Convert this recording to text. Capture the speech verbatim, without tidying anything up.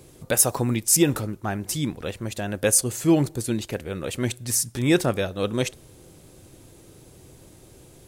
besser kommunizieren können mit meinem Team oder ich möchte eine bessere Führungspersönlichkeit werden oder ich möchte disziplinierter werden oder möchte